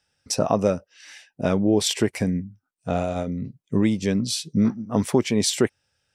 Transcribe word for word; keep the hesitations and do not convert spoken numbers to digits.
to other uh, war-stricken um, regions, unfortunately stricken